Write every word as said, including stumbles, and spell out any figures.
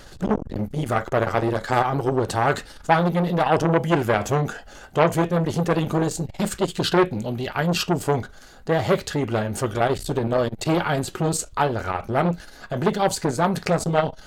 Im Biwak bei der Rallye Dakar am Ruhetag, vor allen Dingen in der Automobilwertung. Dort wird nämlich hinter den Kulissen heftig gestritten um die Einstufung der Hecktriebler im Vergleich zu den neuen T eins Plus Allradlern. Ein Blick aufs Gesamtklassement